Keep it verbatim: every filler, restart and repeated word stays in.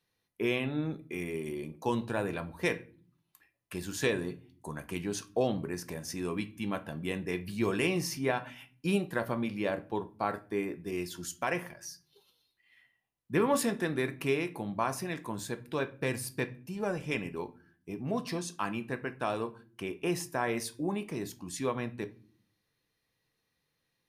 en eh, contra de la mujer. ¿Qué sucede con aquellos hombres que han sido víctimas también de violencia intrafamiliar por parte de sus parejas? Debemos entender que, con base en el concepto de perspectiva de género, eh, muchos han interpretado que esta es única y exclusivamente